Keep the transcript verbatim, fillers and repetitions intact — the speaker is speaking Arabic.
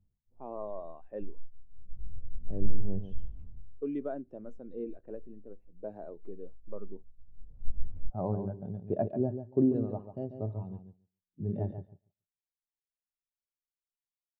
آه، حلوة. حلو ماشي. قُل لي بقى أنت مثلًا إيه الأكلات اللي أنت بتحبها أو كده برضه؟ هاقول لك أنا في أكلة كل ما باحتاج باروح أعملها، من الآخر.